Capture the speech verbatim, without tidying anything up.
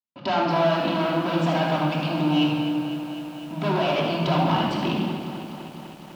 terms of, you know, ways that our government can be the way that you don't want it to be.